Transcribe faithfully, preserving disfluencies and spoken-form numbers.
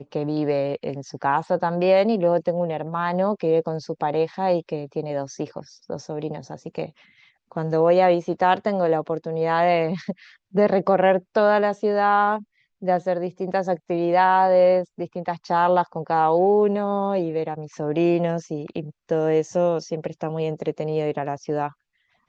que vive en su casa también, y luego tengo un hermano que vive con su pareja y que tiene dos hijos, dos sobrinos, así que cuando voy a visitar tengo la oportunidad de, de recorrer toda la ciudad, de hacer distintas actividades, distintas charlas con cada uno y ver a mis sobrinos y, y todo eso, siempre está muy entretenido ir a la ciudad.